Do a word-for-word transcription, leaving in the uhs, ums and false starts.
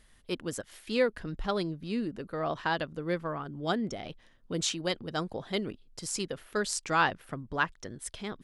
It was a fear-compelling view the girl had of the river on one day when she went with Uncle Henry to see the first drive from Blackton's camp.